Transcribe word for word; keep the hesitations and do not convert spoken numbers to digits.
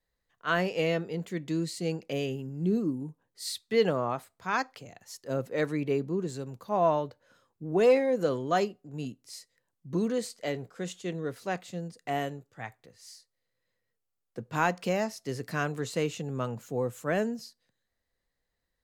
I am introducing a new spin-off podcast of Everyday Buddhism called Where the Light Meets, Buddhist and Christian Reflections and Practice. The podcast is a conversation among four friends